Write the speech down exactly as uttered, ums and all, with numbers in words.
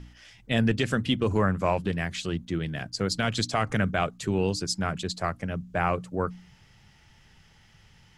and the different people who are involved in actually doing that. So it's not just talking about tools. It's not just talking about work